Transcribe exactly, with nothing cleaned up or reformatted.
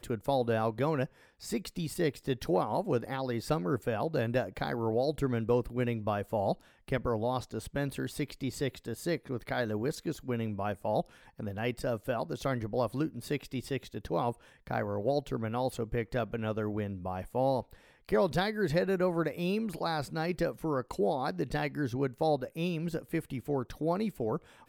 would fall to Algona sixty-six to twelve with Allie Sommerfeld and uh, Kyra Walterman both winning by fall. Kemper lost to Spencer sixty-six to six with Kyla Wiskus winning by fall. And the Knights uh, fell to Sergeant Bluff Luton sixty-six to twelve. Kyra Walterman also picked up another win by fall. Carroll Tigers headed over to Ames last night uh, for a quad. The Tigers would fall to Ames at fifty-four twenty-four